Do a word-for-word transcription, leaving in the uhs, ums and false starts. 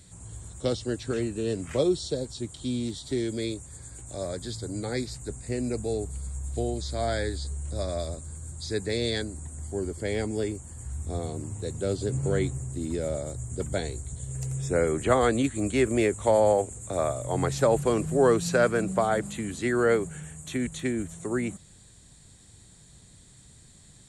Customer traded in both sets of keys to me. Uh, just a nice, dependable, full-size uh, sedan for the family um, that doesn't break the, uh, the bank. So, John, you can give me a call uh, on my cell phone, four oh seven, five two zero, two two three.